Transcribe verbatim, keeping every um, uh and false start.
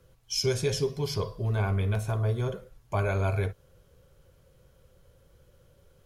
Suecia supuso una amenaza mayor para la República.